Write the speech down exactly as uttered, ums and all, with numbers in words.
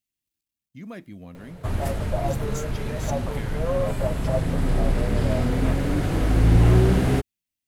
You might be wondering, is this James Sinclair?